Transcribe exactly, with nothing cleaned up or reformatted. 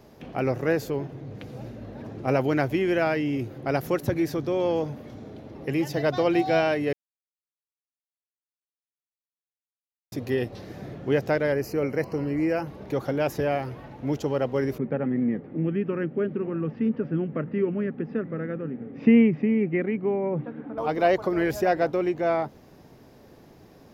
a los rezos, a las buenas vibras y a la fuerza que hizo todo el hincha Católica. Y así que voy a estar agradecido el resto de mi vida, que ojalá sea mucho para poder disfrutar a mis nietos. Un bonito reencuentro con los hinchas en un partido muy especial para Católica. Sí, sí, qué rico. Agradezco a la Universidad Católica